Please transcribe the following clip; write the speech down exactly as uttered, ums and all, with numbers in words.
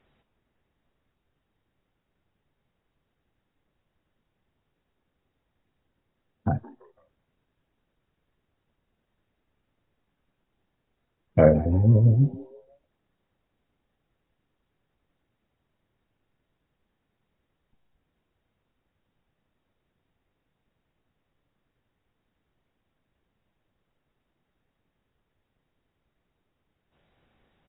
はい。へえ。